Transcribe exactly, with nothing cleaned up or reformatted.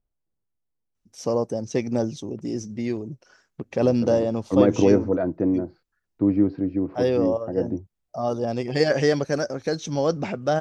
اتصالات يعني سيجنالز ودي اس بي والكلام ده مثلا يعني و5 جي الميكرويف و... والانتنس اتنين جي و3 جي و4 ايوه جي اه الحاجات يعني دي. اه يعني هي هي ما كان- ما كانتش مواد بحبها